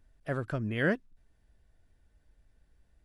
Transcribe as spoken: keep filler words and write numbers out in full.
Ever come near it?